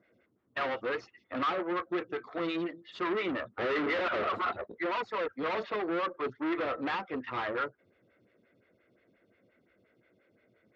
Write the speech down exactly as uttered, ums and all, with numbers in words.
Elvis, and I work with the Queen, Serena. There you go. You also, you also work with Reba McEntire.